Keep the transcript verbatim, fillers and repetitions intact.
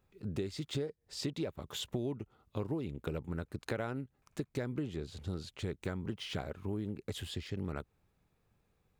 دیسی چھےٚ city of Oxford rowing club منعقد کران تہٕ کیمبرجز ہٕنٛز چھےٚ کیمبرج شائر روئنگ ایسوسی ایشن منعقد